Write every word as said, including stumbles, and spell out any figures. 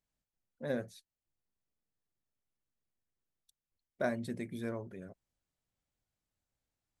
Evet. Bence de güzel oldu ya.